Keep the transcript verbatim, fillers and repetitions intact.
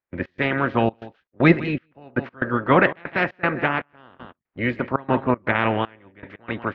the same results with each pull of the trigger. Go to F S M dot com. Use the promo code BATTLELINE. You'll get twenty percent